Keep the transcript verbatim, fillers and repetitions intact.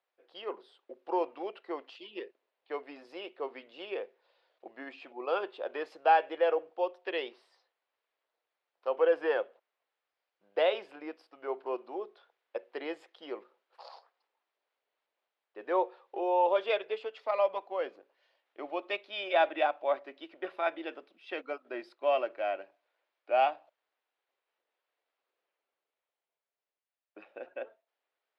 quilos, o produto que eu tinha, que eu, visi, que eu vendia, o bioestimulante, a densidade dele era um ponto três. Então, por exemplo, dez litros do meu produto é treze quilos. Entendeu? Ô, Rogério, deixa eu te falar uma coisa. Eu vou ter que abrir a porta aqui, que minha família tá tudo chegando da escola, cara. Tá?